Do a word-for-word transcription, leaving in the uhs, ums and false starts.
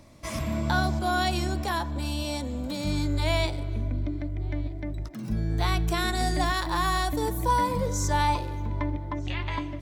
Oh boy, you got me in a minute. That kind of love at first sight.